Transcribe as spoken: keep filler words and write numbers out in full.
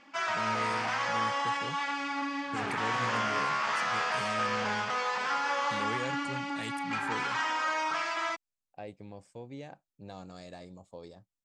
eh, un espejo, pero el color no cambia. Así que eh, le voy a dar con aicmofobia. Aicmofobia, no, no era aicmofobia.